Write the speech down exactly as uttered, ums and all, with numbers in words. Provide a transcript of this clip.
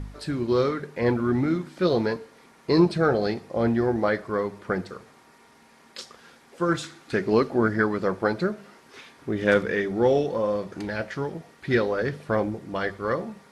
to load and remove filament internally on your micro printer. First, take a look. We're here with our printer. We have a roll of natural P L A from Micro.